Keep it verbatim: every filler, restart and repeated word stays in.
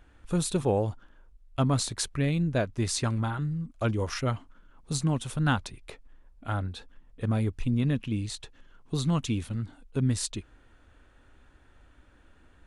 First of all, I must explain that this young man, Alyosha, was not a fanatic, and, in my opinion at least, was not even a mystic.